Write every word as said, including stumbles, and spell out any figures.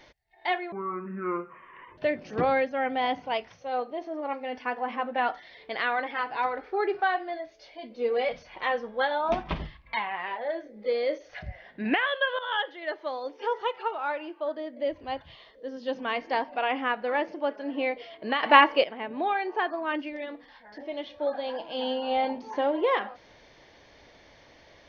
everyone here, their drawers are a mess. Like, so this is what I'm going to tackle. I have about an hour and a half, hour to forty-five minutes to do it, as well as this mountain of laundry to fold. So like I've already folded this much. This is just my stuff, but I have the rest of what's in here in that basket, and I have more inside the laundry room to finish folding. And so yeah.